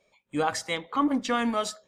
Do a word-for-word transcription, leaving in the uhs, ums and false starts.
You ask them, come and join us